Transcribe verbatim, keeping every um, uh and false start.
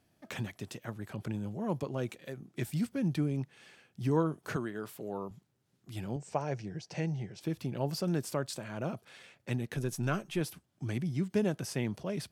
connected to every company in the world, but like if you've been doing your career for, you know, five years, ten years, fifteen, all of a sudden it starts to add up. And because it, it's not just maybe you've been at the same place,